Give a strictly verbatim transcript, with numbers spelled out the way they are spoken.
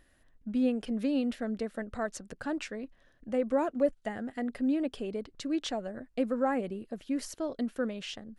Being convened from different parts of the country, they brought with them and communicated to each other a variety of useful information.